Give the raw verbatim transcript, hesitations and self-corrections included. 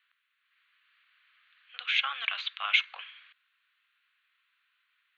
Душа нараспашку.